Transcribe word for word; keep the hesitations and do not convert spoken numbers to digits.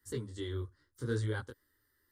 thing to do for those of you out there